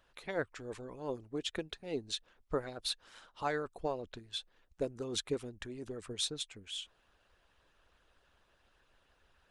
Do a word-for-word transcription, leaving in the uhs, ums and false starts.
character of her own, which contains, perhaps, higher qualities than those given to either of her sisters.